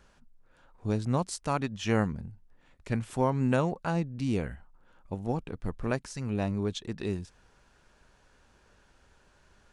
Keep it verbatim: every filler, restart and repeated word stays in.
who has not studied German can form no idea of what a perplexing language it is.